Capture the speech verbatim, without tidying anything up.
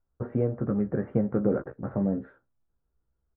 doscientos, dos mil trescientos dólares, más o menos.